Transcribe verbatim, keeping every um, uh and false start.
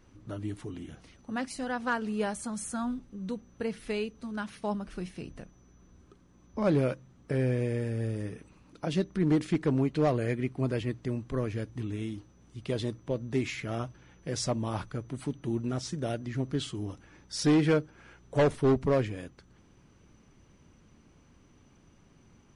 da linha folia. Como é que o senhor avalia a sanção do prefeito na forma que foi feita? Olha, é, a gente primeiro fica muito alegre quando a gente tem um projeto de lei e que a gente pode deixar essa marca para o futuro na cidade de João Pessoa, seja qual for o projeto.